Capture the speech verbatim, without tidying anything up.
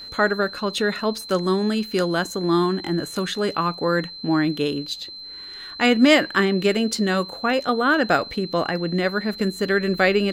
part of our culture helps the lonely feel less alone and the socially awkward more engaged. I admit I am getting to know quite a lot about people I would never have considered inviting